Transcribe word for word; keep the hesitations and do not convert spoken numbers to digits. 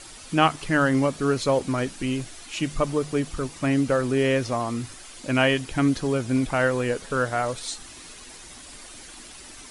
Not caring what the result might be, she publicly proclaimed our liaison, and I had come to live entirely at her house.